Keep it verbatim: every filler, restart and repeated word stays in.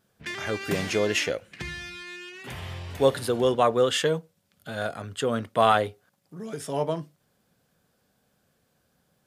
I hope you enjoy the show. Welcome to the Will by Will show. Uh, I'm joined by Roy Thorburn.